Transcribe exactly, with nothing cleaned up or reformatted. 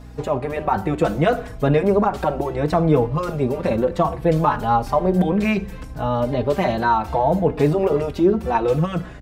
cho cái phiên bản tiêu chuẩn nhất. Và nếu như các bạn cần bộ nhớ trong nhiều hơn thì cũng có thể lựa chọn cái phiên bản sáu mươi bốn gi bi uh, để có thể là có một cái dung lượng lưu trữ là lớn hơn.